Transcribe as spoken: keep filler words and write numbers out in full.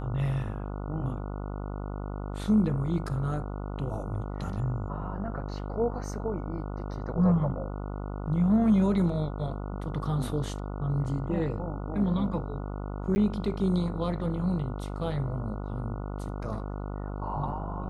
ね。うん、まあ、住んでもいいかなとは思ったね。ああ、なんか気候がすごいいいって聞いたことあるかも。うん、日本よりもちょっと乾燥した感じで、うんうん、でもなんかこう雰囲気的に割と日本に近いものを感じた。あ